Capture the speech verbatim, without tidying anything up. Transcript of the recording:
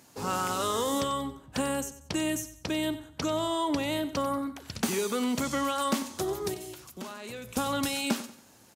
How long has this been going on? You've been creeping around on me while you're calling me.